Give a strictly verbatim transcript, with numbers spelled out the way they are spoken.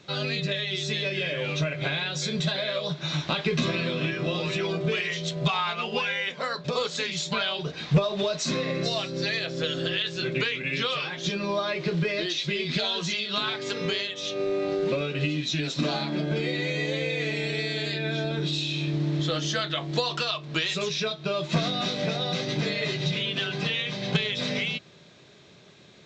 See a yell, try to pass and tell. I could tell it was your bitch by the way her pussy smelled. But what's this? What's this? It's a big judge acting like a bitch because he likes a bitch, but he's just like a bitch. So shut the fuck up, bitch. So shut the fuck up, bitch.